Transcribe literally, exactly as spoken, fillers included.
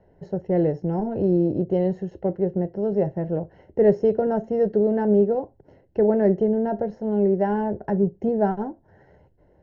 sociales, ¿no? Y, y tienen sus propios métodos de hacerlo. Pero sí he conocido, tuve un amigo que, bueno, él tiene una personalidad adictiva